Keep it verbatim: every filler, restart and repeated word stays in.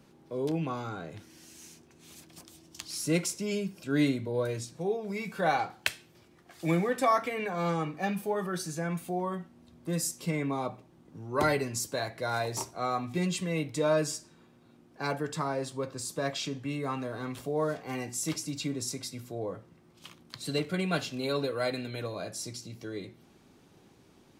Oh my. sixty-three, boys. Holy crap. When we're talking um, M four versus M four, this came up right in spec, guys. Um, Benchmade does advertise what the specs should be on their M four, and it's sixty-two to sixty-four. So they pretty much nailed it right in the middle at sixty-three.